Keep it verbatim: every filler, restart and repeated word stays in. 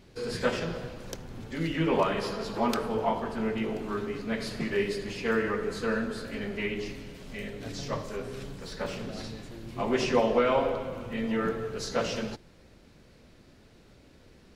Discussion. Do utilize this wonderful opportunity over these next few days to share your concerns and engage in constructive discussions. I wish you all well in your discussions.